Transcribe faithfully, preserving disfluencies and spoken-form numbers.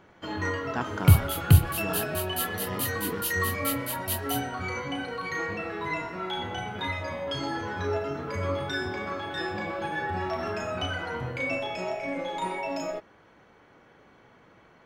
Taka, Yuan, and U S D.